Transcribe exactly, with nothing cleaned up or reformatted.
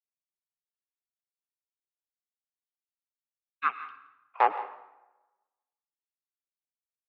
嗯，好。